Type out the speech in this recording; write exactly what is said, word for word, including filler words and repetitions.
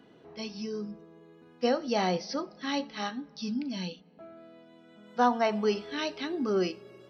đại dương kéo dài suốt hai tháng chín ngày. Vào ngày mười hai tháng mười